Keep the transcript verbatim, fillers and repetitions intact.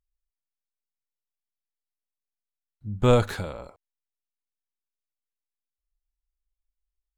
burqa,